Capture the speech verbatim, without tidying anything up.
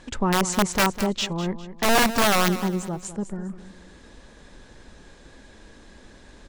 Twice he stopped dead short and looked down at his left slipper.